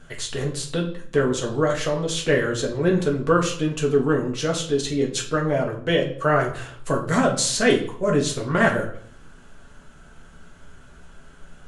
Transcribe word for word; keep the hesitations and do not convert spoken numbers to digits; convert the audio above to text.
Next instant there was a rush on the stairs, and Linton burst into the room just as he had sprung out of bed, crying, "For God's sake, what is the matter?"